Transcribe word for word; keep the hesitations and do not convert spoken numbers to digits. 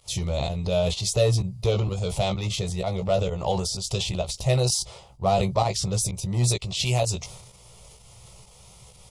tumor, and uh, she stays in Durban with her family. She has a younger brother and older sister. She loves tennis, riding bikes, and listening to music, and she has a